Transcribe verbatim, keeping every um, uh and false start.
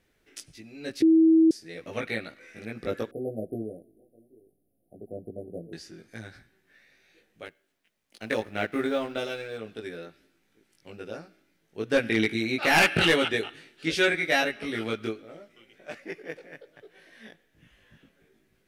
చిన్న చిన్న ఎవరికైనా ఎందుకంటే ప్రతి ఒక్కళ్ళు నటు అంటే కొంతమంది అనిపిస్తుంది. బట్ అంటే ఒక నటుడిగా ఉండాలని ఉంటుంది కదా, ఉండదా? వద్దండి వీళ్ళకి ఈ క్యారెక్టర్లు ఇవ్వద్దు, కిషోర్కి క్యారెక్టర్లు ఇవ్వద్దు.